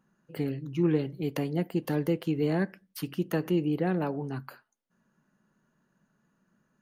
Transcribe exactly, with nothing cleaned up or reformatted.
Mikel, Julen eta Iñaki taldekideak txikitatik dira lagunak.